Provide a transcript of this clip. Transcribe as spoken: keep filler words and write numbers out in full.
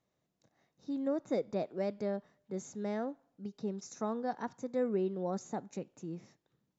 he noted that whether the smell became stronger after the rain was subjective